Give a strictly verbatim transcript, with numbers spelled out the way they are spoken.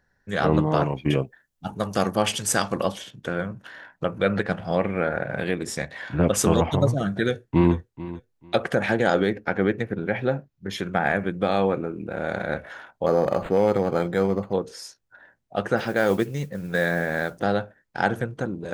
يعني يا قعدنا بتاع نهار ابيض. قعدنا بتاع اربعة وعشرين ساعة في القطر، انت فاهم؟ لا بجد كان حوار آه، غلس يعني. لا بس بغض بصراحة. النظر عن كده، مم. اكتر حاجه عجبت- عجبتني في الرحله مش المعابد بقى ولا ال- ولا الاثار ولا الجو ده خالص. اكتر حاجه عجبتني ان بتاع ده، عارف انت